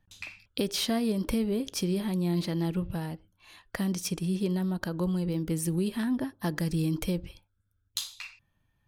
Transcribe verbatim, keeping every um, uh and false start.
Ekishaayi Entebbe kiri aha nyanja Nalubaale kandi kiri haihi n'amaka g'omwebembezi w'eihanga agari Entebbe.